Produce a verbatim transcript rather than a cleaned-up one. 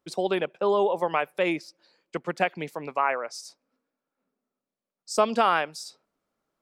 who's holding a pillow over my face to protect me from the virus. Sometimes